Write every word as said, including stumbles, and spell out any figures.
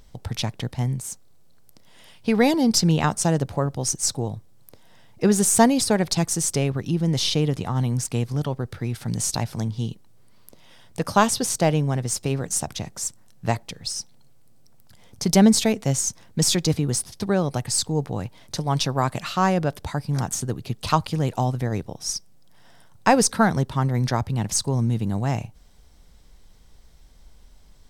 projector pens. He ran into me outside of the portables at school. It was a sunny sort of Texas day where even the shade of the awnings gave little reprieve from the stifling heat. The class was studying one of his favorite subjects, vectors. To demonstrate this, Mister Diffie was thrilled like a schoolboy to launch a rocket high above the parking lot so that we could calculate all the variables. I was currently pondering dropping out of school and moving away.